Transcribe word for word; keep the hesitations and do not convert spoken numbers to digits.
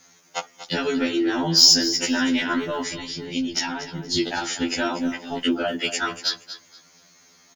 Darüber hinaus sind kleine Anbauflächen in Italien, Südafrika und Portugal bekannt.